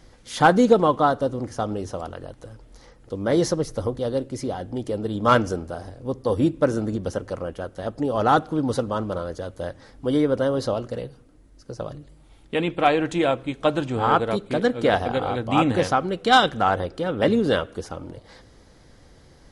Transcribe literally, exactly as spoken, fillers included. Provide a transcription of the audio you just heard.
शादी का मौका आता है तो उनके सामने ये सवाल आ जाता है। तो मैं ये समझता हूँ कि अगर किसी आदमी के अंदर ईमान जिंदा है, वो तौहीद पर ज़िंदगी बसर करना चाहता है, अपनी औलाद को भी मुसलमान बनाना चाहता है, मुझे ये बताएं वो सवाल करेगा? इसका सवाल ही नहीं। यानी प्रायोरिटी आपकी कदर जो है, आपकी, अगर आपकी कदर क्या है, अगर, अगर, अगर दीन आपके है। सामने क्या अक़दार है, क्या वैल्यूज़ हैं आपके सामने।